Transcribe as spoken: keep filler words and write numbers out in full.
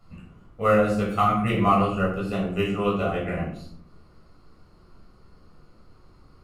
whereas the concrete models represent visual diagrams.